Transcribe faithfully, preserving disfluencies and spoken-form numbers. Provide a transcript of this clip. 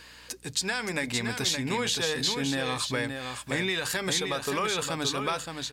את שני המנהגים, את השינוי שנערך בהם, האם להילחם בשבת או לא להילחם בשבת,